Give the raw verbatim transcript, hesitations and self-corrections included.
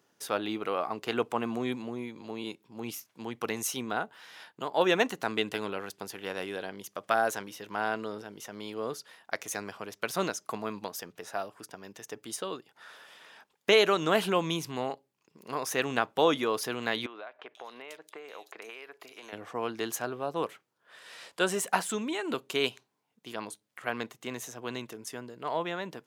al libro, aunque él lo pone muy, muy, muy, muy, muy por encima, ¿no? Obviamente también tengo la responsabilidad de ayudar a mis papás, a mis hermanos, a mis amigos, a que sean mejores personas, como hemos empezado justamente este episodio. Pero no es lo mismo, ¿no?, ser un apoyo o ser una ayuda que ponerte o creerte en el rol del salvador. Entonces, asumiendo que, digamos, realmente tienes esa buena intención de, no, obviamente,